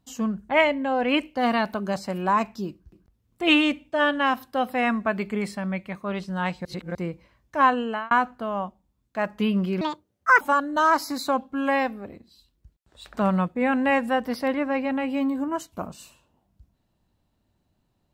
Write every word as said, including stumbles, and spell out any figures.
Σουν ε, νωρίτερα τον Κασελάκη. Τι ήταν αυτό, Θεέ μου, παντικρίσαμε και χωρίς να έχει οριστεί. Καλά το κατήγγειλε ο Θανάσης ο Πλεύρης, στον οποίον έδα τη σελίδα για να γίνει γνωστός.